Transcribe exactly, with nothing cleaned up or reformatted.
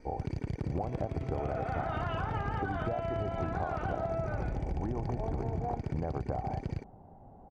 One episode at a time. The Redacted History Podcast. Real history never dies.